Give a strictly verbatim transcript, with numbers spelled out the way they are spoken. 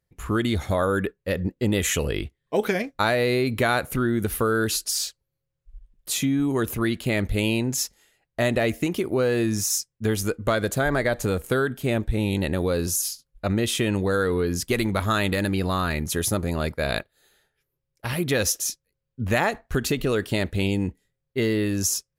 pretty hard initially. Okay. I got through the first two or three campaigns, and I think it was there's the, by the time I got to the third campaign, and it was a mission where it was getting behind enemy lines or something like that. I just that particular campaign is